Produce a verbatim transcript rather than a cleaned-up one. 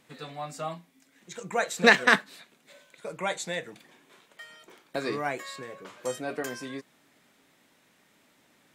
We've done one song. He's got a great snare drum. He's got a great snare drum. Has he? Great snare drum. What snare drum is he using?